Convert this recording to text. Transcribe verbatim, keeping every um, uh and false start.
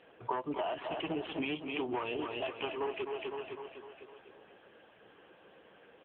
Cause the acetin is made to boil at a low temperature.